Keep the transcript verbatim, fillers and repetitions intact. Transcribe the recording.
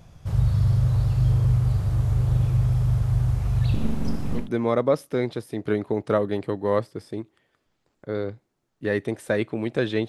Demora bastante, assim, pra eu encontrar alguém que eu gosto, assim. É, e aí tem que sair com muita gente.